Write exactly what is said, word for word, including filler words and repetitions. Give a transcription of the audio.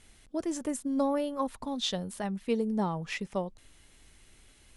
What is this gnawing of conscience I'm feeling now? She thought.